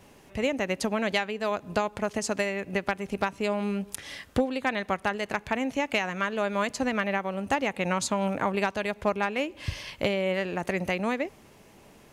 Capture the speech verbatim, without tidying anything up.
expedientes. De hecho, bueno, ya ha habido dos procesos de, de participación pública en el portal de transparencia, que además lo hemos hecho de manera voluntaria, que no son obligatorios por la ley, eh, la treinta y nueve.